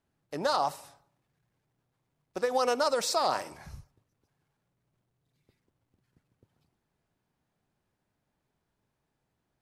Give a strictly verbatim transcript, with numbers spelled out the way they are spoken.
enough, but they want another sign.